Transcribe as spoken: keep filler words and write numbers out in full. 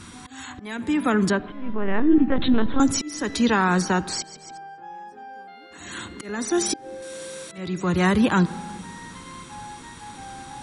Ny ampy valonjato arivo ariary no litatra ny lasantsy satria raha zato sy dia lasa sy arivo ariary